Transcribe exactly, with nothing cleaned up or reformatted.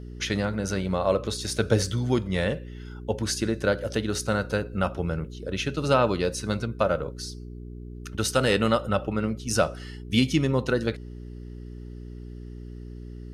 už je nějak nezajímá, ale prostě jste bezdůvodně opustili trať a teď dostanete napomenutí. A když je to v závodě, ať si vem ten paradox, dostane jedno napomenutí za výjetí mimo trať, ve